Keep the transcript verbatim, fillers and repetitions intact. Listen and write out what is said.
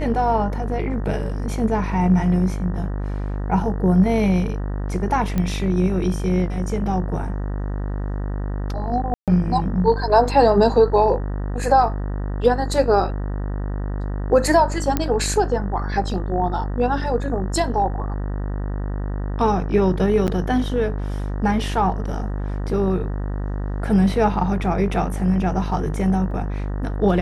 见到它在日本现在还蛮流行的，然后国内几个大城市也有一些剑道馆。哦，那嗯，我可能太久没回国，我不知道原来这个，我知道之前那种射箭馆还挺多的，原来还有这种剑道馆。哦，有的有的，但是蛮少的，就可能需要好好找一找才能找到好的剑道馆。那我